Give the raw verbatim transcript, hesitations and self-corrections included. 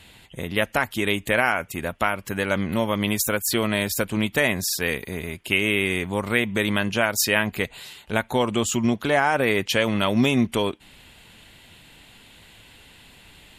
eh, gli attacchi reiterati da parte della nuova amministrazione statunitense eh, che vorrebbe rimangiarsi anche l'accordo sul nucleare. C'è un aumento